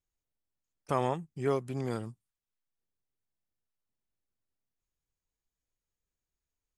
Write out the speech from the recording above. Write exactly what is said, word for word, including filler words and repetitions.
Tamam. Yo, bilmiyorum.